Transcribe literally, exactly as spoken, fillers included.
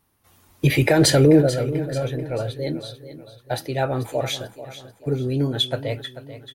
I ficant-se l'ungla delicadós entre les dents, estirava amb força, produint un espetec.